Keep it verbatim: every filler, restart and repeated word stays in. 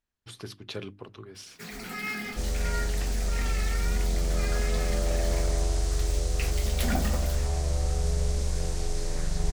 gusta escuchar el portugués.